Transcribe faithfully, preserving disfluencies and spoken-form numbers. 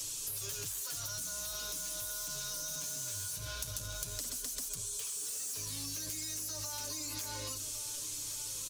जिंदगी सवारी